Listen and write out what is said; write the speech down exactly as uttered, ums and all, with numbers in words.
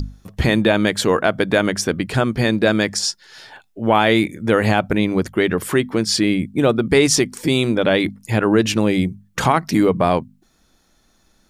pandemics or epidemics that become pandemics, why they're happening with greater frequency. You know, the basic theme that I had originally talked to you about